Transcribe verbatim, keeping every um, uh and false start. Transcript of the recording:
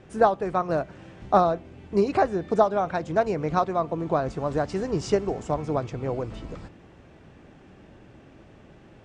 知道对方的，呃，你一开始不知道对方开局，那你也没看到对方工兵过来的情况之下，其实你先裸双是完全没有问题的。